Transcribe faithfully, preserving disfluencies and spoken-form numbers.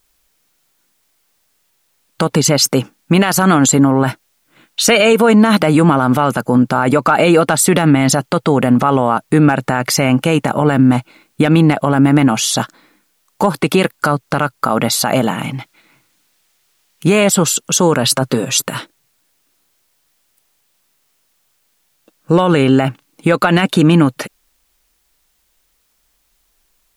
Totisesti, minä sanon sinulle, se ei voi nähdä Jumalan valtakuntaa, joka ei ota sydämeensä totuuden valoa ymmärtääkseen, keitä olemme ja minne olemme menossa, kohti kirkkautta rakkaudessa eläen. Jeesus suuresta työstä. Lolille, joka näki minut